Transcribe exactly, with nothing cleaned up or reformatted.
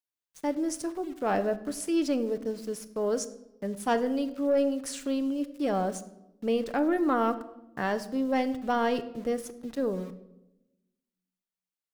said Mister Hoopdriver, proceeding with his discourse, and suddenly growing extremely fierce, made a remark as we went by this door.